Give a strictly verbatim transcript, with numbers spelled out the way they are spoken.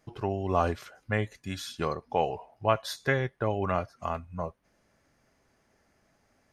through life, make this your goal. Watch the donut and not